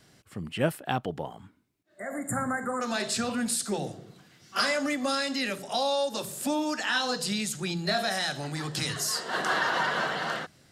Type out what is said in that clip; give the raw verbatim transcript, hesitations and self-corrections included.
From Jeff Applebaum. Every time I go to my children's school, I am reminded of all the food allergies we never had when we were kids.